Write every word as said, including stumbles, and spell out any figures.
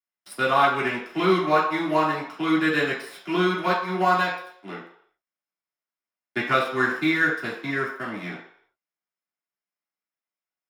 that I would include what you want included and exclude what you want excluded. Because we're here to hear from you.